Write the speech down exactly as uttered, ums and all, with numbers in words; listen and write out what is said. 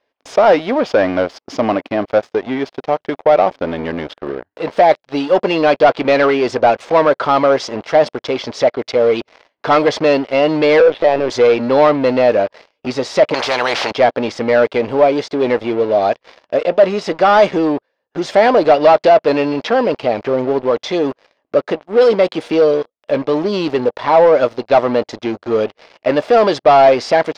Sai, you were saying there's someone at CamFest that you used to talk to quite often in your news career. In fact, the opening night documentary is about former Commerce and Transportation Secretary, Congressman and Mayor of San Jose, Norm Mineta. He's a second-generation Japanese-American who I used to interview a lot. Uh, but he's a guy who whose family got locked up in an internment camp during World War Two, but could really make you feel and believe in the power of the government to do good. And the film is by San Francisco